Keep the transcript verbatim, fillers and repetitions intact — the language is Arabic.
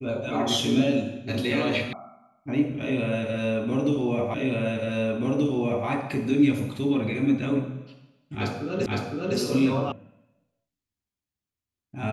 على الشمال هتلاقيها. اه. ايوه ايوه آه، برضه هو ايوه آه، برضه هو عك الدنيا في اكتوبر جامد قوي. بس ده لسه عايز بس ده لسه اقول اللي لك هو.